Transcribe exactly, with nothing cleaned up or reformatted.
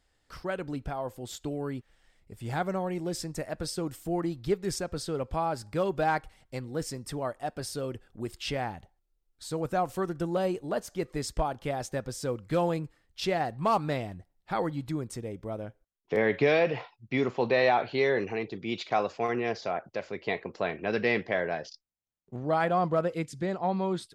Incredibly powerful story. If you haven't already listened to episode forty, give this episode a pause, go back and listen to our episode with Chad. So without further delay, let's get this podcast episode going. Chad, my man, how are you doing today, brother? Very good. Beautiful day out here in Huntington Beach, California, so I definitely can't complain. Another day in paradise. Right on, brother. It's been almost